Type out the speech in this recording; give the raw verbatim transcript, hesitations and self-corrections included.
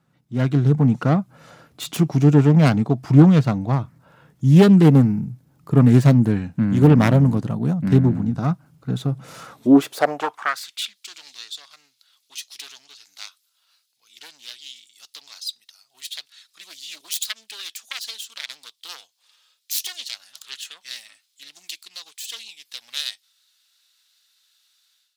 이야기를 해보니까 지출 구조 조정이 아니고 불용 예산과 이연되는 그런 예산들 음. 이걸 말하는 거더라고요. 대부분이 다. 그래서 오십삼조 플러스 칠조 정도에서 한 오십구조 정도 된다. 뭐 이런 이야기였던 것 같습니다. 오십삼 그리고 이 오십삼조의 초과 세수라는 것도 추정이잖아요. 그렇죠. 예, 일 분기 끝나고 추정이기 때문에